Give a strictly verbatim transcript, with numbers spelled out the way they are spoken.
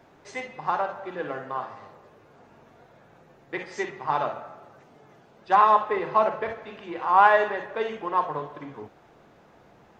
विकसित भारत के लिए लड़ना है। विकसित भारत जहां पे हर व्यक्ति की आय में कई गुना बढ़ोतरी हो,